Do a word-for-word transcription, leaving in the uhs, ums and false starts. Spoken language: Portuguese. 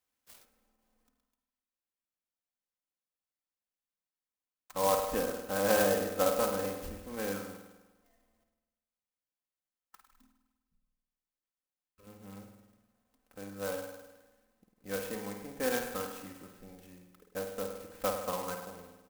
Ótimo, é, exatamente, isso mesmo. Uhum, pois é. E eu achei muito interessante isso, assim, de essa fixação, né,